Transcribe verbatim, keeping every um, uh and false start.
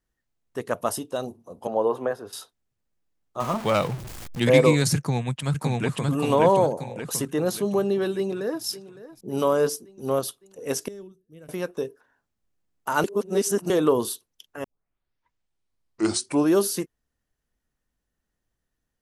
te capacitan como dos meses. Ajá. Wow. Yo creí que iba a Pero ser como mucho más como mucho complejo. más complejo, más no, complejo. si tienes un buen nivel de inglés, no es, no es, es que, mira, fíjate, antes de los estudios, sí